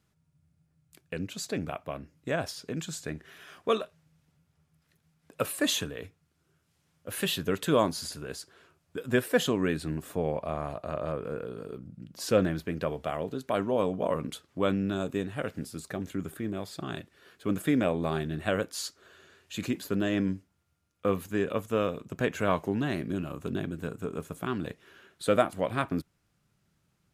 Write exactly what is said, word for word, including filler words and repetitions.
Interesting, that bun. Yes, interesting. Well, officially, officially, there are two answers to this. The, the official reason for uh, uh, uh, surnames being double-barreled is by royal warrant, when uh, the inheritances come through the female side. So when the female line inherits, she keeps the name of the of the, the patriarchal name, you know, the name of the, the of the family. So that's what happens.